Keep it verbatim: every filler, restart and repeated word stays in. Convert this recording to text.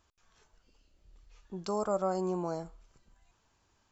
дороро аниме